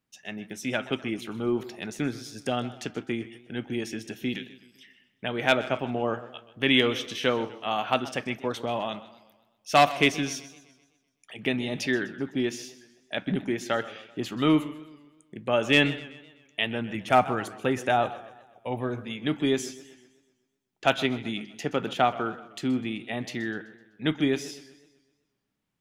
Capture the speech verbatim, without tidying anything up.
And you can see how quickly it's removed. And as soon as this is done, typically the nucleus is defeated. Now we have a couple more videos to show uh, how this technique works well on soft cases. Again, the anterior nucleus, epinucleus, sorry, is removed. We buzz in, and then the chopper is placed out over the nucleus, touching the tip of the chopper to the anterior nucleus.